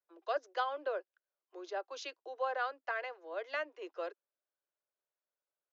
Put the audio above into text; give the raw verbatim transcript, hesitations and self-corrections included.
सामकोच गांवढळ. म्हज्या कुशीक उबो रावन ताणें व्हडल्यान धेंकर